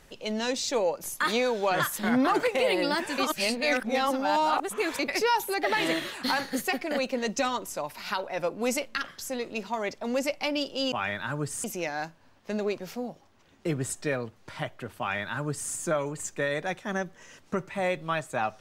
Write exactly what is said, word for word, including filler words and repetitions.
In those shorts, you were smoking. I've been getting lots of these here. It just look amazing. Um, second week in the dance-off, however, was it absolutely horrid? And was it any e I was easier than the week before? It was still petrifying. I was so scared. I kind of prepared myself.